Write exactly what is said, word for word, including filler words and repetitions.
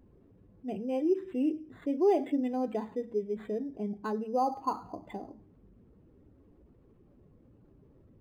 McNally Street, Civil and Criminal Justice Division, and Aliwal Park Hotel.